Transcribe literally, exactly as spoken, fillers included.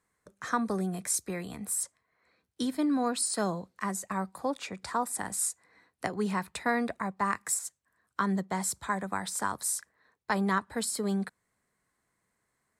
humbling experience, even more so as our culture tells us that we have turned our backs on the best part of ourselves by not pursuing